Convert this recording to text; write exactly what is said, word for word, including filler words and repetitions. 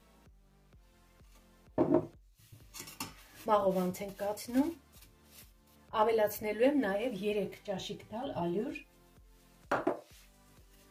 Մաղովանց ենք կացնում, ավելացնելու եմ նաև երեք ճաշիկ թալ ալյուր,